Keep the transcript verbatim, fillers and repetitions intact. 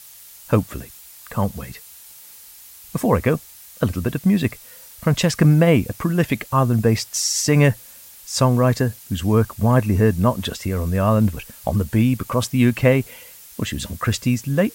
Hopefully. Can't wait. Before I go, a little bit of music. Francesca May, a prolific Ireland-based singer, songwriter, whose work widely heard not just here on the island, but on the Beeb across the U K. Well, she was on Christie's late